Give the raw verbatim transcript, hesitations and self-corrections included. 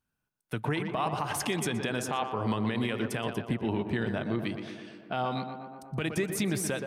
The great Bob Hoskins and Dennis Hopper, among many other talented people who appear in that movie. Um, but it did seem to set